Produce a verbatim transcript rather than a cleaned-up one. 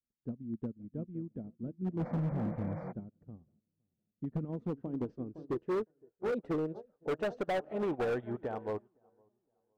w w w dot let me listen podcast dot com. You can also find us on Stitcher, iTunes, or just about anywhere you download